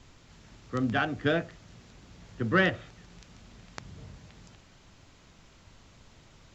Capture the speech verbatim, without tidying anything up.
from Dunkirk to Brest.